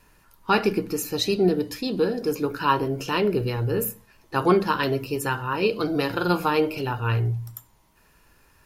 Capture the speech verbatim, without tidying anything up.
Heute gibt es verschiedene Betriebe des lokalen Kleingewerbes, darunter eine Käserei und mehrere Weinkellereien.